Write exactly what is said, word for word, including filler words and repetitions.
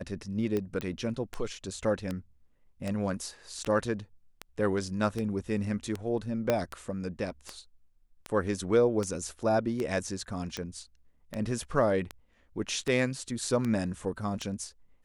It needed but a gentle push to start him, and once started, there was nothing within him to hold him back from the depths, for his will was as flabby as his conscience, and his pride, which stands to some men for conscience,